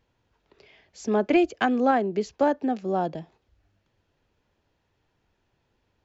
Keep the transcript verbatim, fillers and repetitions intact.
смотреть онлайн бесплатно влада